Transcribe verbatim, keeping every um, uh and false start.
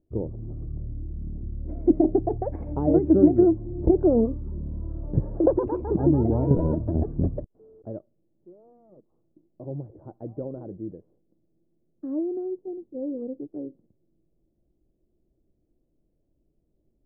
Cool. I Look, assure you. Pickle. I'm a watermelon, actually. I don't. Oh my god, I don't know how to do this. How do you know he can't hear you? What if it's like...